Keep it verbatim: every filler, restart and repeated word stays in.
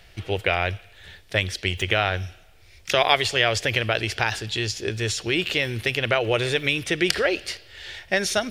People of God, thanks be to God. So obviously I was thinking about these passages this week and thinking about what does it mean to be great? And some